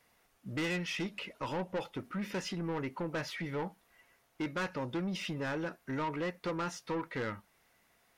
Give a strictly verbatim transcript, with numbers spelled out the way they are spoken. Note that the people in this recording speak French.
Berenchyk remporte plus facilement les combats suivants et bat en demi-finale l'Anglais Thomas Stalker.